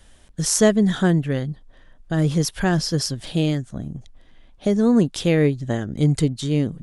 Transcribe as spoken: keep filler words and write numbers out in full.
The seven hundred, by his process of handling, had only carried them into June.